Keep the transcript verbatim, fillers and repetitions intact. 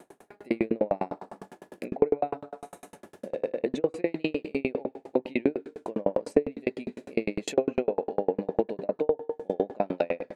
っていうのは、これは、えー、女性に起きるこの生理的、えー、症状のことだと考え